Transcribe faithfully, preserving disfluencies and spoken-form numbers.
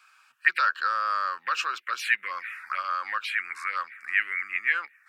Итак, большое спасибо Максиму за его мнение.